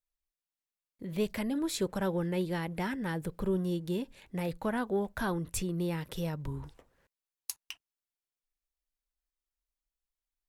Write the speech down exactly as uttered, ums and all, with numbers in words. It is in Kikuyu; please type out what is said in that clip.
Thika nĩ mũciĩ ũkoragwo na iganda na thukuru nyingĩ na ĩkoragwo kaunti-inĩ ya Kiambu.